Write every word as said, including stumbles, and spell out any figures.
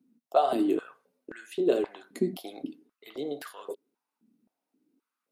Par ailleurs, le village de Kuching est limitrophe.